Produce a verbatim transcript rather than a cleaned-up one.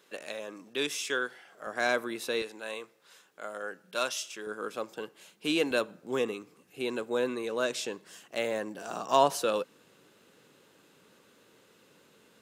and Duscher, or however you say his name, or Duscher or something, he ended up winning. He ended up winning the election, and uh, also